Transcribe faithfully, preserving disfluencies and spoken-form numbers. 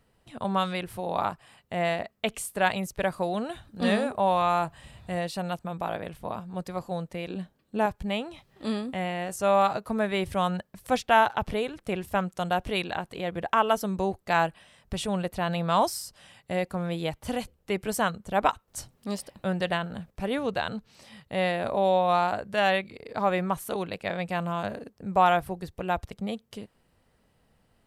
om man vill få eh, extra inspiration nu mm. och eh, känner att man bara vill få motivation till löpning. Mm. Eh, så kommer vi från första april till femtonde april att erbjuda alla som bokar personlig träning med oss eh, kommer vi ge trettio procent rabatt Just det. Under den perioden. Eh, och där har vi massa olika. Vi kan ha bara fokus på löpteknik.